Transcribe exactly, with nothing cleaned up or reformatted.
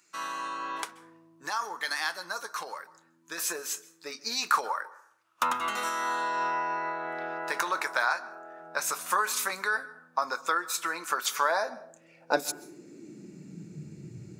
Now we're going to add another chord. This is the E chord. Take a look at that. That's the first finger on the third string, first fret. I'm